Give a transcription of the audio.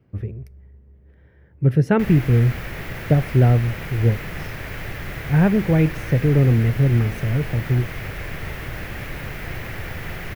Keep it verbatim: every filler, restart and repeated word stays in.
moving. But for some people, tough love works. I haven't quite settled on a method myself. I think